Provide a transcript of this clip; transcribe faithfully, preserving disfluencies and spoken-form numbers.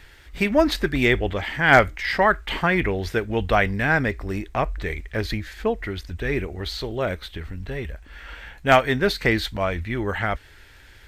He wants to be able to have chart titles that will dynamically update as he filters the data or selects different data. Now, in this case, my viewer has